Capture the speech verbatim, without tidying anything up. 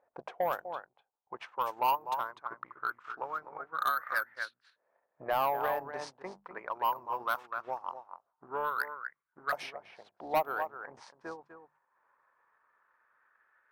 The torrent, which for a long time could be heard flowing over our heads, now ran distinctly along the left wall, roaring, rushing, spluttering, and still